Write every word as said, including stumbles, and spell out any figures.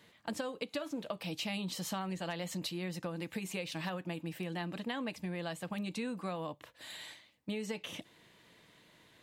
And so it doesn't, okay, change the songs that I listened to years ago and the appreciation of how it made me feel then, but it now makes me realise that when you do grow up, music